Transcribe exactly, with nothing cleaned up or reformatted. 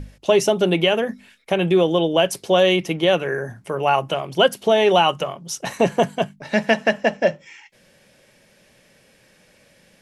play something together, kind of do a little let's play together for Loud Thumbs. Let's play Loud Thumbs.